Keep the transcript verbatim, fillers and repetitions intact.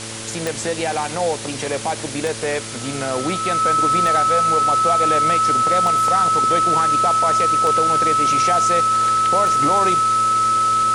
Extindem seria la nouă prin cele patru bilete din weekend. Pentru vineri avem următoarele meciuri: Bremen, Frankfurt, doi cu handicap, Pasia Ticota unu treizeci și șase, Perth Glory